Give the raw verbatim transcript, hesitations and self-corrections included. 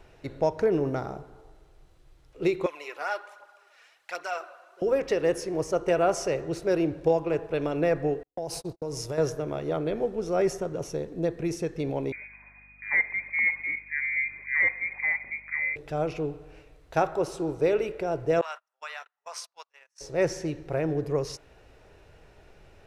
i pokrenu na likovni rad, kada uveče, recimo, sa terase usmerim pogled prema nebu, osuto zvezdama, ja ne mogu zaista da se ne prisjetim onih. Kažu, kako su velika dela tvoja, Gospode, sve si premudrost.